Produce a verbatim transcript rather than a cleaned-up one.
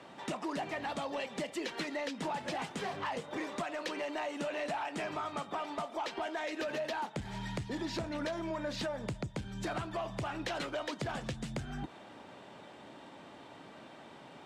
Tokula kanaba wede chipine ngwata Ay pimpane mwine na ilolela Ne mama pamba kwapa na ilolela Idishani ulei mwene shani Chabango pangalo be muchani